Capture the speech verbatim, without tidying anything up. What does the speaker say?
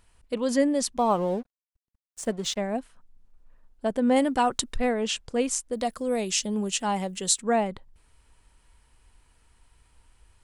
"It was in this bottle," said the sheriff, "that the men about to perish placed the declaration which I have just read."